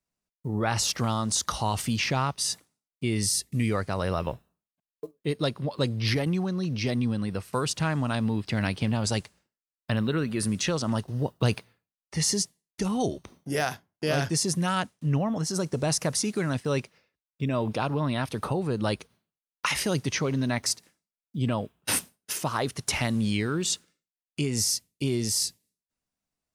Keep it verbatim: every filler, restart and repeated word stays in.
restaurants, coffee shops is New York, L A level. It like like genuinely, genuinely, the first time when I moved here and I came down, I was like, and it literally gives me chills. I'm like, what? Like, this is dope. Yeah, yeah. Like, this is not normal. This is like the best kept secret. And I feel like, you know, God willing, after COVID, like, I feel like Detroit in the next, you know, f- five to ten years is is